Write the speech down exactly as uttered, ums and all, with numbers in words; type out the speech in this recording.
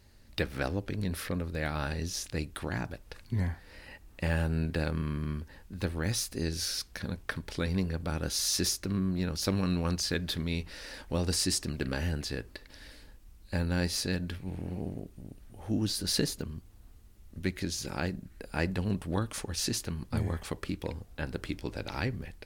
developing in front of their eyes, they grab it. Yeah. And um, the rest is kind of complaining about a system. You know, someone once said to me, well, the system demands it. And I said, who's the system? Because I, I don't work for a system. I yeah. work for people and the people that I met.